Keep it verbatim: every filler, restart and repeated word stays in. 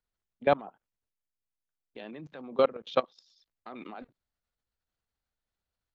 جامعة. يعني أنت مجرد شخص عن معلش